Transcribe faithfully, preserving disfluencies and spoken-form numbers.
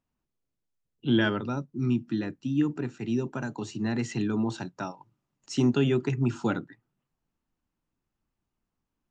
La verdad, mi platillo preferido para cocinar es el lomo saltado. Siento yo que es mi fuerte.